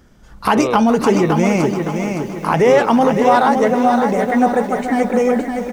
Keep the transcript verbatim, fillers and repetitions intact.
అది అమలు చేయడమే. అదే అమలు ద్వారా జగన్మోహన్ రెడ్డి ఏకంగా ప్రతిపక్ష నాయకుడు అయ్యాడు.